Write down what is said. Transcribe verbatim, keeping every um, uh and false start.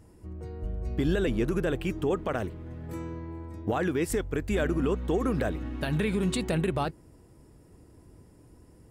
పిల్లల ఎదుగుదలకి తోడ్పడాలి. వాళ్ళు వేసే ప్రతి అడుగులో తోడుండాలి. తండ్రి గురించి తండ్రి బాధ్యత